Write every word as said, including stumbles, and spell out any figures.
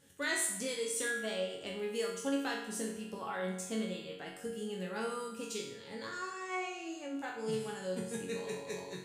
Press did a survey and revealed twenty-five percent of people are intimidated by cooking in their own kitchen, and I am probably one of those people.